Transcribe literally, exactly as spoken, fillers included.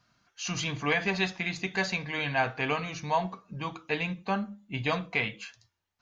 Sus influencias estilísticas incluyen a Thelonious Monk, Duke Ellington y John Cage.